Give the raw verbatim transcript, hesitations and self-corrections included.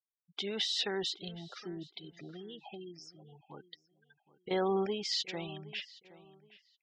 Producers included Lee Hazlewood, Billy Strange,